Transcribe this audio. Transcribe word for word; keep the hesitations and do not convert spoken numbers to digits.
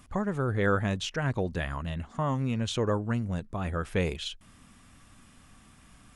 Part of her hair had straggled down and hung in a sort of ringlet by her face.